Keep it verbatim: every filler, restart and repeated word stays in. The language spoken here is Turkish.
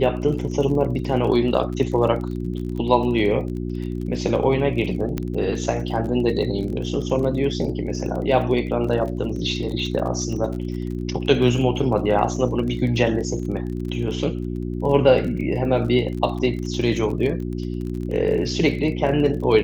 yaptığın tasarımlar bir tane oyunda aktif olarak kullanılıyor. Mesela oyuna girdin, e, sen kendin de deneyimliyorsun. Sonra diyorsun ki mesela ya bu ekranda yaptığımız işler işte aslında çok da gözüme oturmadı ya, aslında bunu bir güncellesek mi diyorsun. Orada hemen bir update süreci oluyor. E, sürekli kendin